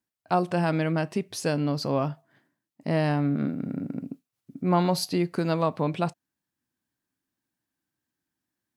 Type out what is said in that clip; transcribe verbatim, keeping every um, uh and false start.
allt det här med de här tipsen och så. Eh, man måste ju kunna vara på en plats.